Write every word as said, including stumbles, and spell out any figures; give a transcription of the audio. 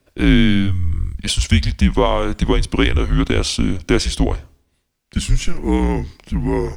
Øh, jeg synes virkelig, det var, det var inspirerende at høre deres, deres historie. Det synes jeg, og det var